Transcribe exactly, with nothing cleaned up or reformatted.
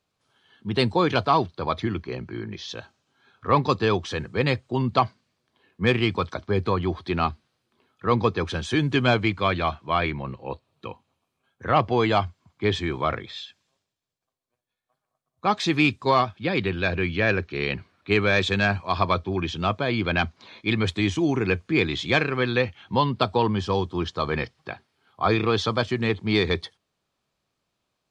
Miten koirat auttavat hylkeenpyynnissä. Ronkoteuksen venekunta, merikotkat vetojuhtina, Ronkoteuksen syntymävika ja vaimon Otto, Rapoja kesyvaris. Kaksi viikkoa jäidenlähdön jälkeen, keväisenä ahvatuulisena päivänä, ilmestyi suurelle Pielisjärvelle monta kolmisoutuista venettä. Airoissa väsyneet miehet